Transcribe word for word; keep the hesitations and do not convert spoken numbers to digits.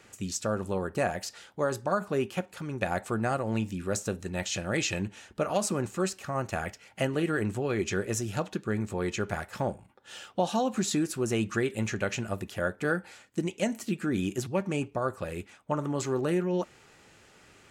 the start of Lower Decks, whereas Barclay kept coming back for not only the rest of the Next Generation, but also in First Contact and later in Voyager as he helped to bring Voyager back home. While Hollow Pursuits was a great introduction of the character, the Nth Degree is what made Barclay one of the most relatable